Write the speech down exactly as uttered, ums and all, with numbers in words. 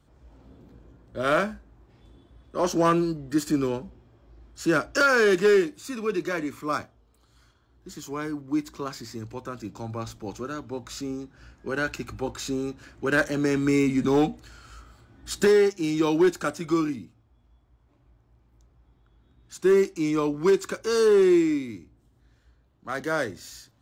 Eh? That's one this thing, no. See, hey, again, see the way the guy they fly. This is why weight class is important in combat sports, whether boxing, whether kickboxing, whether M M A, you know. Stay in your weight category. Stay in your weight. Hey, my guys.